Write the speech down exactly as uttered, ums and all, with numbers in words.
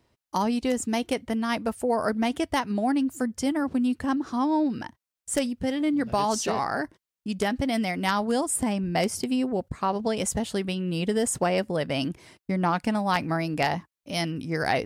All you do is make it the night before or make it that morning for dinner when you come home. So you put it in your Let ball jar. You dump it in there. Now, I will say most of you will probably, especially being new to this way of living, you're not going to like moringa in your oats.